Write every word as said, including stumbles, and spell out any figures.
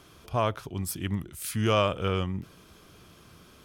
Park uns eben für ähm,